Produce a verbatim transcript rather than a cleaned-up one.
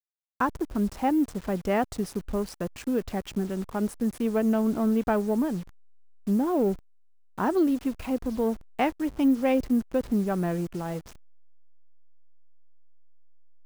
utter contempt if I dared to suppose that true attachment and constancy were known only by women. No, I believe you capable of everything great and good in your married lives.